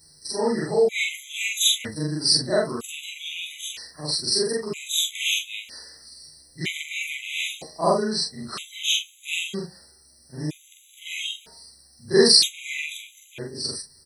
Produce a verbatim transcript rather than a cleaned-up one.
throw your whole into this endeavor, how specifically you others include this is a